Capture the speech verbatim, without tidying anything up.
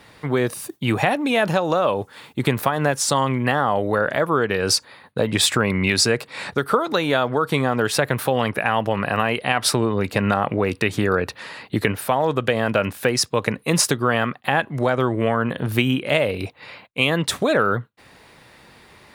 with You Had Me at Hello. You can find that song now wherever it is that you stream music. They're currently uh, working on their second full-length album, and I absolutely cannot wait to hear it. You can follow the band on Facebook and Instagram at WeatherWornVA, and Twitter